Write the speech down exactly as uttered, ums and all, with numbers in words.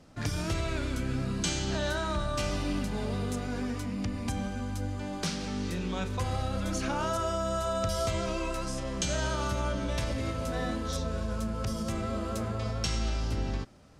My father's house, there are many mansions.